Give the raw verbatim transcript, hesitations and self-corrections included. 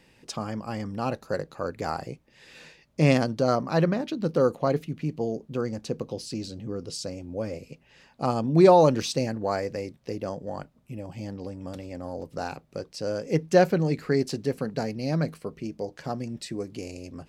time. I am not a credit card guy. And um, I'd imagine that there are quite a few people during a typical season who are the same way. Um, we all understand why they, they don't want, you know, handling money and all of that. But uh, it definitely creates a different dynamic for people coming to a game